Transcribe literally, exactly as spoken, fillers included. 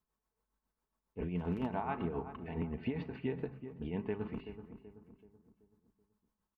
Der wie noch gjin radio en yn 'e fierste fjirte gjin telefyzje.